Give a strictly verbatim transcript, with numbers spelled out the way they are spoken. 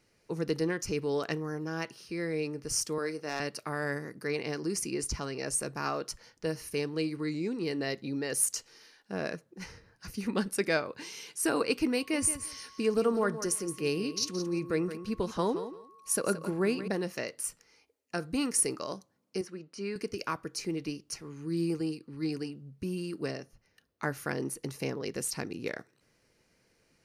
over the dinner table and we're not hearing the story that our great Aunt Lucy is telling us about the family reunion that you missed uh, a few months ago. So it can make us be a little more disengaged when we bring people home. So a great benefit of being single is we do get the opportunity to really, really be with our friends and family this time of year.